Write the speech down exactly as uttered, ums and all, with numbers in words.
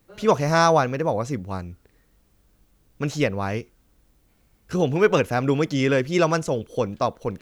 พี่บอกแค่ห้าวันไม่ได้บอกว่าสิบวันมันเขียนไว้คือผมเพิ่งไปเปิดแฟ้มดูเมื่อกี้เลยพี่แล้วมันส่งผลต่อผล